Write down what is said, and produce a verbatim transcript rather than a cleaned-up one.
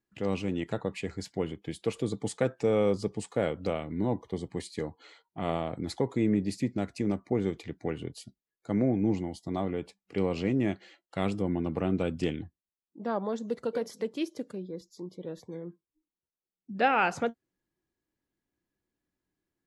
приложений, как вообще их использовать. То есть то, что запускать-то запускают, да, много кто запустил. А насколько ими действительно активно пользователи пользуются? Кому нужно устанавливать приложение каждого монобренда отдельно? Да, может быть, какая-то статистика есть интересная? Да, смотри.